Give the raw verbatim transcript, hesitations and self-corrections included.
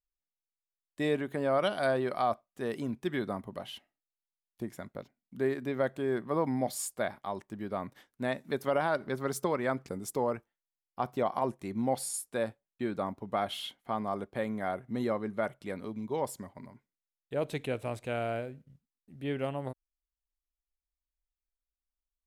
Det du kan göra är ju att eh, inte bjuda han på bärs. Till exempel. Det, det verkar ju, vadå måste alltid bjuda han? Nej, vet du vad det här, vet du vad det står egentligen? Det står att jag alltid måste bjuda han på bärs för han har aldrig pengar, men jag vill verkligen umgås med honom. Jag tycker att han ska bjuda honom